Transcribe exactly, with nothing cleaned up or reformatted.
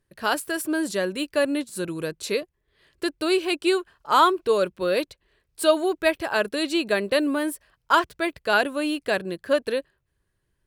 خاستس منٛز جلدی کرنٕچ ضروٗرت چھِ، تہٕ تُہۍ ہیٚکِو عام طور پٲٹھۍ ژوٚوُہ پٮ۪ٹھٕ ارتأجی گھنٹَن منٛز اتھ پٮ۪ٹھ کاروٲیی کرنہٕ خٲطرٕ۔